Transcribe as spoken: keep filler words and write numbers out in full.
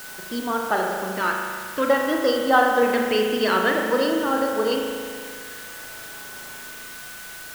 சீமான் கலந்து கொண்டார். தொடர்ந்து செய்தியாளர்களிடம் பேசிய அவர், ஒரே நாடு ஒரே